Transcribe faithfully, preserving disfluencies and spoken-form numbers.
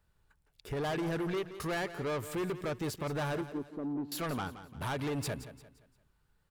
खेलाडीहरूले ट्र्याक र फिल्ड प्रतिस्पर्धाहरूको सम्मिश्रणमा भाग लिन्छन्।